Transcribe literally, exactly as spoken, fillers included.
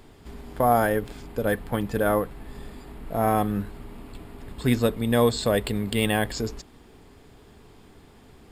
five that I pointed out. Um, please let me know so I can gain access to